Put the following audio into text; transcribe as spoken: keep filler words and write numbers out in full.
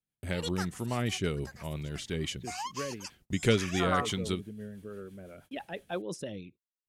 have room for my show on their station because of the actions of the mirror inverter meta. Yeah, I, I will say